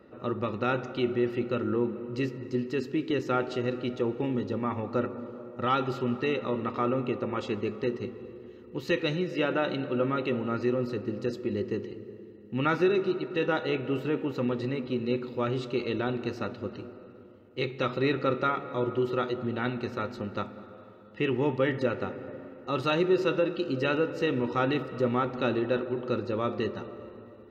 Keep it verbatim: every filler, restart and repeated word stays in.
और बगदाद के बेफिक्र लोग जिस दिलचस्पी के साथ शहर की चौकों में जमा होकर राग सुनते और नकालों के तमाशे देखते थे, उससे कहीं ज़्यादा इन उलमा के मुनाजिरों से दिलचस्पी लेते थे। मुनाजिरे की इब्तिदा एक दूसरे को समझने की नेक ख्वाहिश के ऐलान के साथ होती। एक तकरीर करता और दूसरा इत्मीनान के साथ सुनता, फिर वो बैठ जाता और साहिब सदर की इजाज़त से मुखालिफ जमात का लीडर उठकर जवाब देता।